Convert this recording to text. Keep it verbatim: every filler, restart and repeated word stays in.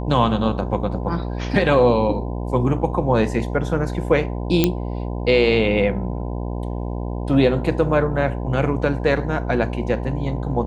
No, no, no, tampoco, tampoco. Ah, Pero fue un grupo como de seis personas que fue y eh, tuvieron que tomar una, una ruta alterna a la que ya tenían como